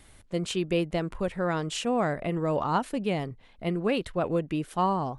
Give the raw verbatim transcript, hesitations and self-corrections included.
Then she bade them put her on shore and row off again, and wait what would befall.